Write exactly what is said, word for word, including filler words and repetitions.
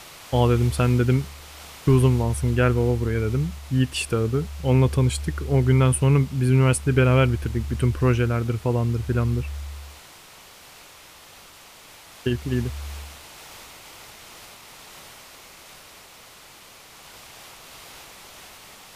Aa dedim sen dedim chosen one'sın gel baba buraya dedim. Yiğit işte adı. Onunla tanıştık. O günden sonra biz üniversiteyi beraber bitirdik. Bütün projelerdir falandır filandır. Keyifliydi.